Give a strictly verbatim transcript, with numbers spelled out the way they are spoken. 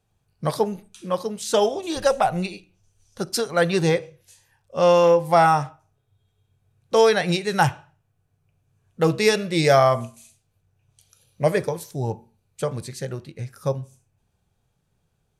Nó không nó không xấu như các bạn nghĩ. Thực sự là như thế. Ờ, và tôi lại nghĩ thế này. Đầu tiên thì uh, nói về có phù hợp cho một chiếc xe đô thị hay không.